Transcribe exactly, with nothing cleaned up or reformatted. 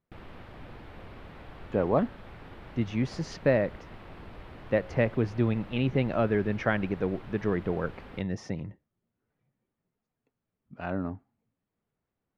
Did what? Did you suspect that Tech was doing anything other than trying to get the the droid to work in this scene? I don't know.